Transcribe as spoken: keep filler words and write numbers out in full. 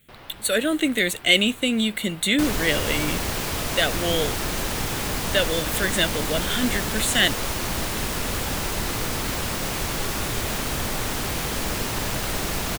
So I don't think there's anything you can do, really, that will, that will, for example, one hundred percent